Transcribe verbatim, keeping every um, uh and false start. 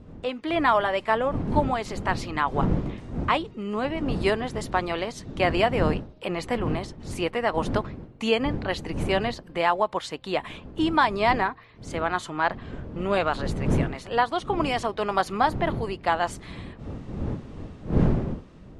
En plena ola de calor, ¿cómo es estar sin agua? Hay nueve millones de españoles que a día de hoy, en este lunes siete de agosto, tienen restricciones de agua por sequía y mañana se van a sumar nuevas restricciones. Las dos comunidades autónomas más perjudicadas